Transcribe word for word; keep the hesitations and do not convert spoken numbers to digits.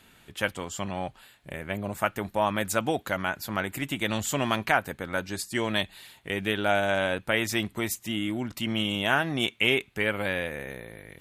certo sono, eh, vengono fatte un po' a mezza bocca, ma insomma le critiche non sono mancate per la gestione eh, del paese in questi ultimi anni e per eh,